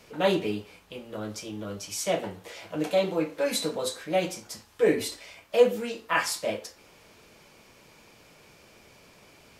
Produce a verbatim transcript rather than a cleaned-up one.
maybe in nineteen ninety-seven, and the Game Boy Booster was created to boost every aspect